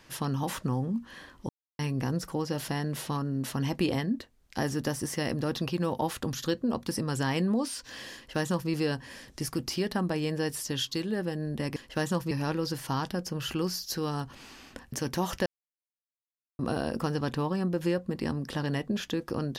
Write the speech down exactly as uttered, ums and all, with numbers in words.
von Hoffnung und ein ganz großer Fan von, von Happy End. Also das ist ja im deutschen Kino oft umstritten, ob das immer sein muss. Ich weiß noch, wie wir diskutiert haben bei Jenseits der Stille, wenn der, ich weiß noch, wie der hörlose Vater zum Schluss zur, zur Tochter im Konservatorium bewirbt mit ihrem Klarinettenstück und